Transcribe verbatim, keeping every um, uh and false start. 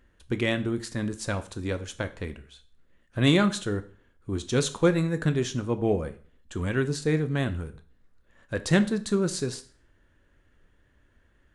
began to extend itself to the other spectators, and a youngster who was just quitting the condition of a boy to enter the state of manhood attempted to assist